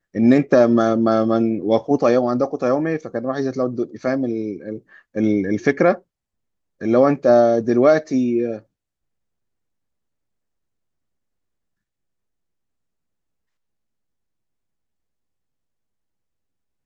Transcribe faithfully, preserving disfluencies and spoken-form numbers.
ان انت ما ما من وقوت يوم عند قوت يومي فكان واحد يتلو الد- فاهم ال- ال- ال- الفكره، اللي هو انت دلوقتي.